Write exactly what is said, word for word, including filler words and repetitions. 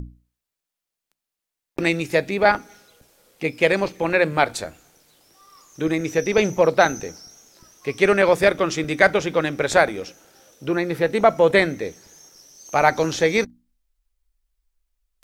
Una iniciativa que queremos poner en marcha, de una iniciativa importante, que quiero negociar con sindicatos y con empresarios, de una iniciativa potente para conseguir